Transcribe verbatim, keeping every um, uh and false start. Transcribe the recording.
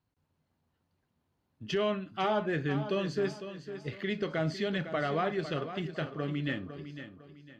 John ha desde entonces escrito canciones para varios artistas prominentes.